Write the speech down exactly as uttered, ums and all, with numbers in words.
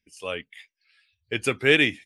It's like, it's a pity.